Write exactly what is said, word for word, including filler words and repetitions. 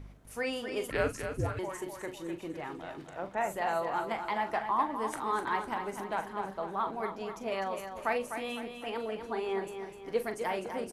Free is a subscription you can download. Okay. So, um, and I've got all of this on i pad wisdom dot com with a lot more details, pricing, family plans, the difference. I include